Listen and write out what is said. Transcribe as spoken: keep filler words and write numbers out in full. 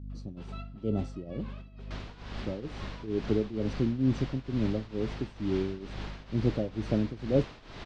Eso no es demasiado, ¿sabes? Eh, pero digamos que hay mucho contenido en las redes que sí es enfocado justamente sobre esto.